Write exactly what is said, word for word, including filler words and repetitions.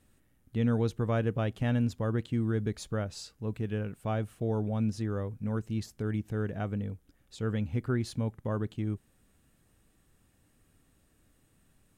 Dinner was provided by Cannon's Barbecue Rib Express, located at five four one zero Northeast thirty-third Avenue, serving hickory smoked barbecue,